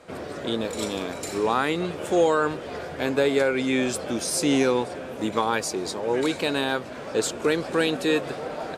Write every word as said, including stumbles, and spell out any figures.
in a, in a line form, and they are used to seal devices. Or we can have a screen printed